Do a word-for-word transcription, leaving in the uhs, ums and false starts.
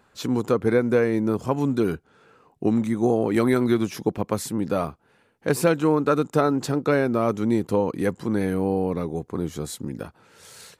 아침부터 베란다에 있는 화분들 옮기고 영양제도 주고 바빴습니다. 햇살 좋은 따뜻한 창가에 놔두니 더 예쁘네요 라고 보내주셨습니다.